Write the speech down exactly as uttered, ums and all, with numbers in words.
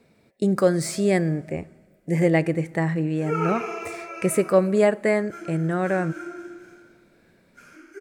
inconsciente desde la que te estás viviendo, que se convierten en oro.